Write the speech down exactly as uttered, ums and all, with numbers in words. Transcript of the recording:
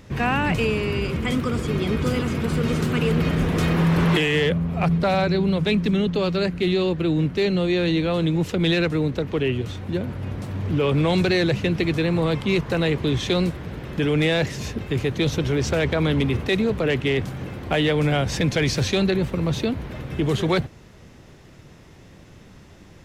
Acá eh, ¿están en conocimiento de la situación de sus parientes? Eh, hasta unos veinte minutos atrás que yo pregunté, no había llegado ningún familiar a preguntar por ellos, ¿ya? Los nombres de la gente que tenemos aquí están a disposición de la unidad de gestión centralizada acá en el Ministerio para que haya una centralización de la información y, por supuesto,